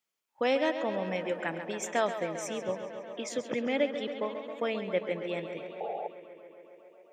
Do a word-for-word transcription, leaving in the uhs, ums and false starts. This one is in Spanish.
Juega como mediocampista ofensivo y su primer equipo fue Independiente.